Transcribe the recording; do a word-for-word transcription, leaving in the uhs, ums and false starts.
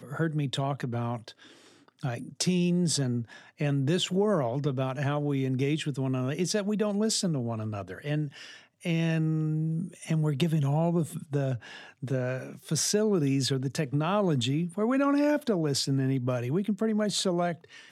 heard me talk about uh, teens and and this world, about how we engage with one another, it's that we don't listen to one another. And and and we're giving all the, the the facilities or the technology where we don't have to listen to anybody. We can pretty much select